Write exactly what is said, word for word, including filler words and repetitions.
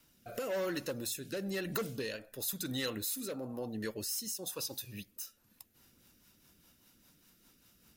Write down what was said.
La parole est à Monsieur Daniel Goldberg, pour soutenir le sous-amendement numéro six cent soixante-huit.